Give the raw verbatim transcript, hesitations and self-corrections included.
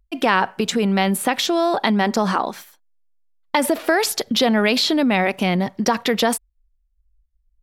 the gap between men's sexual and mental health. As a first-generation American, Doctor Justin